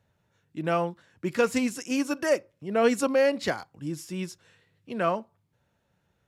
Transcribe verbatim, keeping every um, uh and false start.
you know, because he's he's a dick. You know, he's a man child. He's he's, you know,